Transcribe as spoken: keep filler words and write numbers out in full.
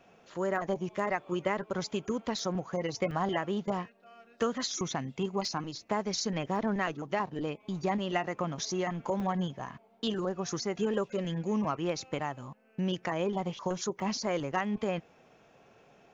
fuera a dedicar a cuidar prostitutas o mujeres de mala vida. Todas sus antiguas amistades se negaron a ayudarle y ya ni la reconocían como amiga. Y luego sucedió lo que ninguno había esperado. Micaela dejó su casa elegante en